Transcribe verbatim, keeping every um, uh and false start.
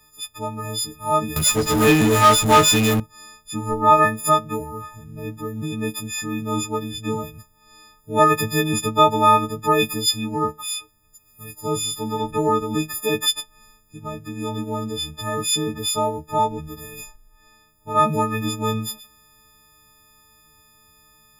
One malicious audience was awaiting us watching him to the water and front door, and they bring me making sure he knows what he's doing. Water continues to bubble out of the break as he works. When he closes the little door, the leak fixed. He might be the only one in this entire city to solve a problem today. What I'm wondering is when